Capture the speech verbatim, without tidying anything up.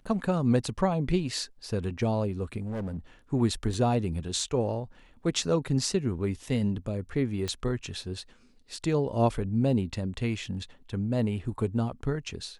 "Come, come, it's a prime piece," said a jolly-looking woman who was presiding at a stall, which, though considerably thinned by previous purchases, still offered many temptations to many who could not purchase.